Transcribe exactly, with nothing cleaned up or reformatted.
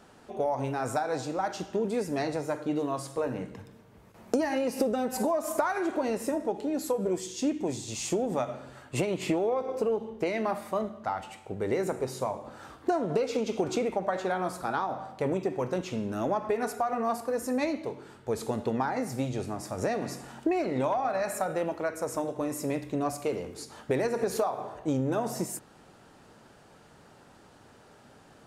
ocorrem nas áreas de latitudes médias aqui do nosso planeta. E aí, estudantes, gostaram de conhecer um pouquinho sobre os tipos de chuva? Gente, outro tema fantástico, beleza, pessoal? Não deixem de curtir e compartilhar nosso canal, que é muito importante não apenas para o nosso crescimento, pois quanto mais vídeos nós fazemos, melhor essa democratização do conhecimento que nós queremos. Beleza, pessoal? E não se